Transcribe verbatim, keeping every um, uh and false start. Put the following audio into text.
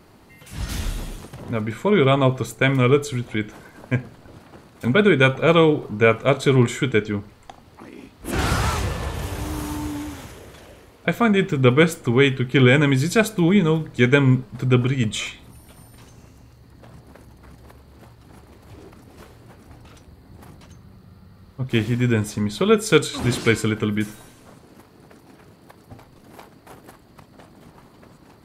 Now before you run out of stamina, let's retreat. And by the way, that arrow, that archer will shoot at you. I find it the best way to kill enemies is just to, you know, get them to the bridge. Okay, he didn't see me, so let's search this place a little bit.